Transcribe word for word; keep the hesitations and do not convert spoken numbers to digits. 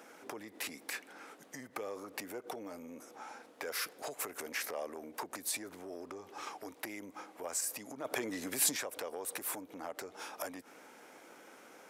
Politik über die Wirkungen der Hochfrequenzstrahlung publiziert wurde und dem, was die unabhängige Wissenschaft herausgefunden hatte, eine